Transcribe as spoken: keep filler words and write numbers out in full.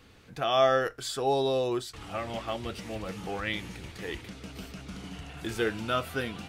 guitar solos. I don't know how much more my brain can take. Is there nothing